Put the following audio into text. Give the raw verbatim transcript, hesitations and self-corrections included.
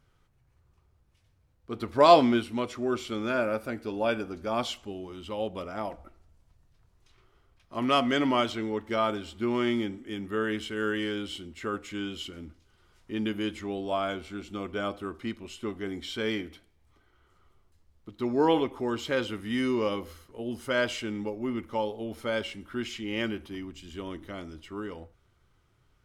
But the problem is much worse than that. I think the light of the gospel is all but out. I'm not minimizing what God is doing in, in various areas and churches and individual lives. There's no doubt there are people still getting saved. But the world, of course, has a view of old-fashioned, what we would call old-fashioned Christianity, which is the only kind that's real.